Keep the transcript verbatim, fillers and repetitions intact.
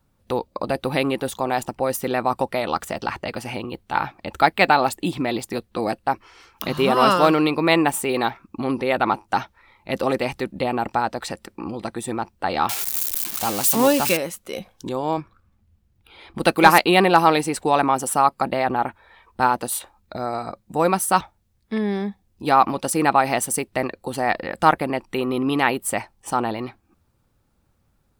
otettu hengityskoneesta pois silleen vaan kokeillakseen, että lähteekö se hengittää. Että kaikkea tällaista ihmeellistä juttua, että et Ian olisi voinut niin kuin mennä siinä mun tietämättä, että oli tehty D N R-päätökset multa kysymättä ja tällaista. Oikeesti? Mutta, joo. Mutta kyllähän Ianillähän oli siis kuolemaansa saakka D N R-päätös ö, voimassa. Mm. Ja, mutta siinä vaiheessa sitten, kun se tarkennettiin, niin minä itse sanelin